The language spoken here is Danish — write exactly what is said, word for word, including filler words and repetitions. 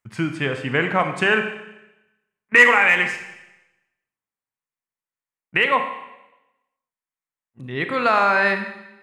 Tid til at sige velkommen til Nikolaj Wallis. Nico? Nikolaj?